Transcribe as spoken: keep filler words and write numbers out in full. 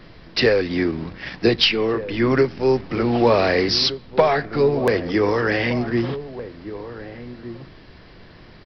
tell you that your beautiful blue eyes sparkle when you're angry?